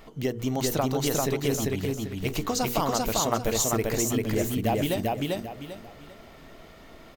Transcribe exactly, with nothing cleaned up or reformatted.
vi ha dimostrato, vi ha dimostrato di essere credibile. credibile. E che cosa, e fa, che una cosa fa una persona per essere credibile e affidabile? affidabile?